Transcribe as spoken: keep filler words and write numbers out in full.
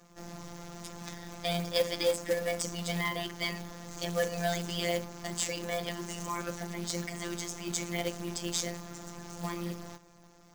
And if it is proven to be genetic, then it wouldn't really be a, a treatment, it would be more of a prevention because it would just be a genetic mutation. One